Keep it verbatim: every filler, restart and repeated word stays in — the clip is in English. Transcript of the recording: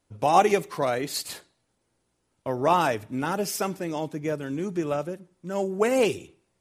The body of Christ arrived not as something altogether new, beloved. No way.